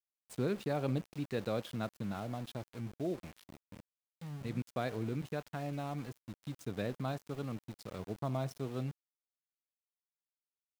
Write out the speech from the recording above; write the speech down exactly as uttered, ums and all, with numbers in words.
zwölf Jahre Mitglied der deutschen Nationalmannschaft im Bogenschießen. Mhm. Neben zwei Olympiateilnahmen ist sie Vize-Weltmeisterin und Vize-Europameisterin.